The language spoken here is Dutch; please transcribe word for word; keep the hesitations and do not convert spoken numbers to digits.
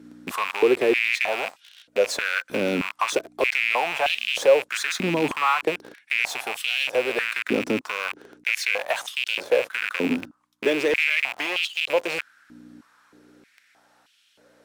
verantwoordelijkheden die ze hebben. Dat ze, um, als ze autonoom zijn, zelf beslissingen mogen maken en dat ze veel vrijheid hebben, denk ik dat, het, uh, dat ze echt goed uit de verf kunnen komen. Dennis Eversdijk, Berenschot, wat is het